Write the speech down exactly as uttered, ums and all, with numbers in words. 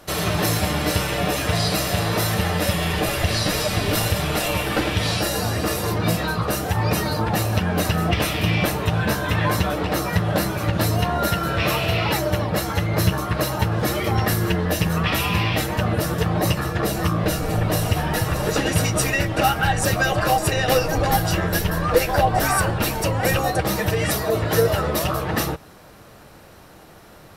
Et qu'en plus on pique ton vélo, t'as plus que fait ce qu'on pleure.